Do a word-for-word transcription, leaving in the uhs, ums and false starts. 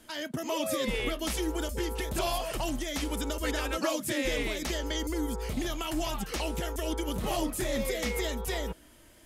I ain't promoting. Where was you with a beef kicked off? Oh yeah, you was in the way down the road. Then way there made moves. Me and my ones. Oh, Ken Road, it was bolting. Ten, ten, ten.